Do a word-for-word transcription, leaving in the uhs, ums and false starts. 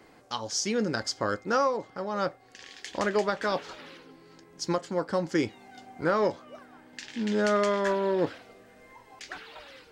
I'll see you in the next part. No! I wanna... I wanna go back up. It's much more comfy. No! No!